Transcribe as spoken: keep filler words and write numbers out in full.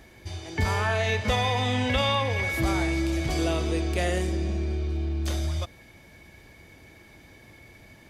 And I don't know if I can love again.